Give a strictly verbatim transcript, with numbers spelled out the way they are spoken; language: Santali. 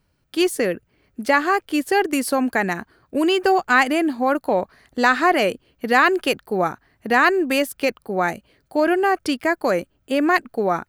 ᱠᱤᱥᱟᱺᱬ, ᱡᱟᱦᱟᱸ ᱠᱤᱥᱟᱺᱬ ᱫᱤᱥᱚᱢ ᱠᱟᱱᱟ, ᱩᱱᱤ ᱫᱚ ᱟᱡᱨᱮᱱ ᱦᱚᱲ ᱠᱚ ᱞᱟᱦᱟ ᱨᱮᱭ ᱨᱟᱱ ᱠᱮᱫ ᱠᱚᱣᱟ, ᱨᱟᱱ ᱵᱮᱥ ᱠᱮᱫ ᱠᱚᱣᱟᱭ, ᱠᱳᱨᱳᱱᱟ ᱴᱤᱠᱟ ᱠᱚᱭ ᱮᱢᱟᱫ ᱠᱚᱣᱟ ᱾